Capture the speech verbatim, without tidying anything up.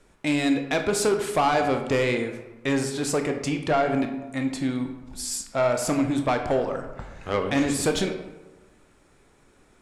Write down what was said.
And episode five of Dave is just like a deep dive into, into uh, someone who's bipolar. Oh, and it's such an